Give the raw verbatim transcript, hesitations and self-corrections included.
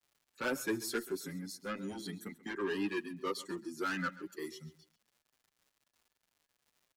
Class A surfacing is done using computer-aided industrial design applications.